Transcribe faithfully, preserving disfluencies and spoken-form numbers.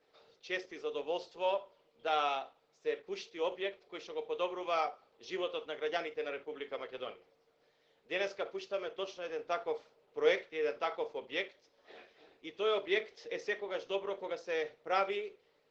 чест и задоволство да се пушти објект кој што го подобрува животот на граѓаните на Република Македонија. Денеска пуштаме точно еден таков проект, еден таков објект, и тој објект е секогаш добро кога се прави